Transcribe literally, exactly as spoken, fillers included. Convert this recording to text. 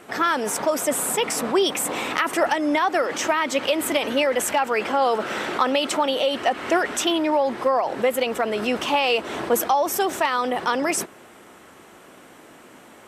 Comes close to six weeks after another tragic incident here at Discovery Cove. On May twenty-eighth, a thirteen-year-old girl visiting from the U K was also found unresponsive.